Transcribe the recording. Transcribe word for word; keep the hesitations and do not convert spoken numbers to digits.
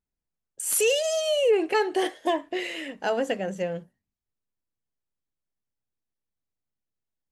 Sí, me encanta. Amo esa canción.